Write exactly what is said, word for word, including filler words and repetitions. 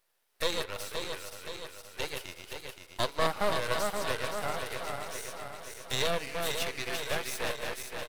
Ey Resul, de ki, Allah'a ve Resulü'ne itaat ediniz. Eğer yüce kibirlerse